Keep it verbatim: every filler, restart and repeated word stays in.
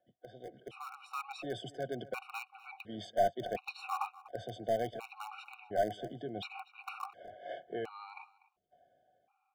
Jeg synes, at den debat nødvendigvis er et rigtigt svar. Altså, sådan, der er rigtig mange nuancer i det, men øh,